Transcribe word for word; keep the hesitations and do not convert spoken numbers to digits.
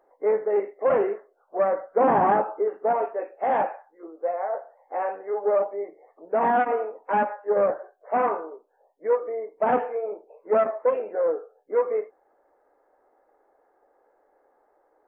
is a place where God is going to cast you there, and you will be gnawing at your tongue. You'll be biting your fingers. You'll be